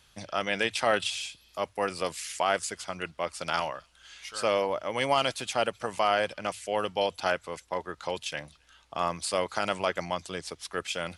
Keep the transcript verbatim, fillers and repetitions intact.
I mean, they charge upwards of five, six hundred bucks an hour. Sure. So and we wanted to try to provide an affordable type of poker coaching. Um, so kind of like a monthly subscription.